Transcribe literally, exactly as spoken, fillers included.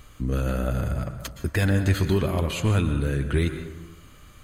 كان عندي فضول أعرف شو هالجريت